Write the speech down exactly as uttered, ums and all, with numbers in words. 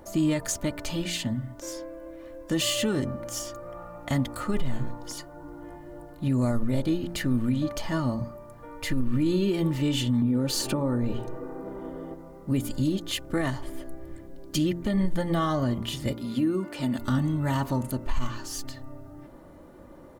the expectations, the shoulds and could-haves. You are ready to retell, to re-envision your story. With each breath, deepen the knowledge that you can unravel the past.